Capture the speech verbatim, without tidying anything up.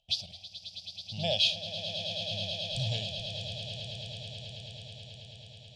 اشتري. ليش؟